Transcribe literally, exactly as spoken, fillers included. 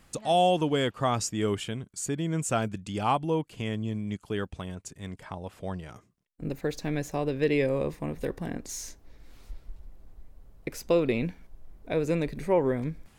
It's yes. all the way across the ocean, sitting inside the Diablo Canyon nuclear plant in California. And the first time I saw the video of one of their plants exploding, I was in the control room,